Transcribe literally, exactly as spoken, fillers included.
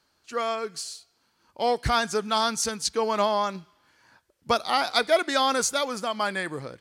drugs, all kinds of nonsense going on. But I, I've got to be honest, that was not my neighborhood.